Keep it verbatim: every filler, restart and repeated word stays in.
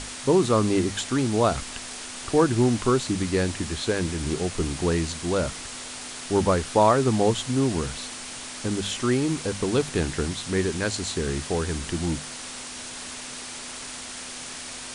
those on the extreme left, toward whom Percy began to descend in the open glazed lift, were by far the most numerous, and the stream at the lift entrance made it necessary for him to move